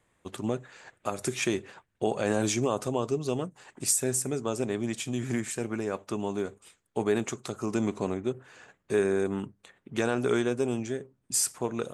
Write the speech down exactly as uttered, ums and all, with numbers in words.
Oturmak artık şey, o enerjimi atamadığım zaman ister istemez bazen evin içinde yürüyüşler bile yaptığım oluyor. O benim çok takıldığım bir konuydu. Ee, Genelde öğleden önce sporla